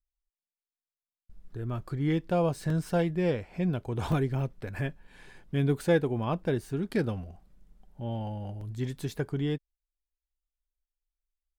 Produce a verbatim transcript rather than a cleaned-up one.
で、まあ、クリエイターは繊細で変なこだわりがあってね、めんどくさいとこもあったりするけども、自立したクリエイター